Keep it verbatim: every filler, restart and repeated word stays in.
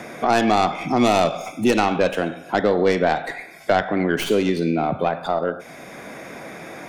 I'm a, I'm a Vietnam veteran. I go way back, back when we were still using uh, black powder.